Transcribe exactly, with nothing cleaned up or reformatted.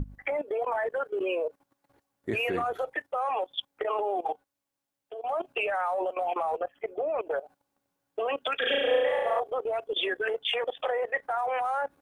render mais os vinhos. Perfeito. E nós optamos pelo, por manter a aula normal na segunda, no intuito de levar os duzentos dias letivos para evitar uma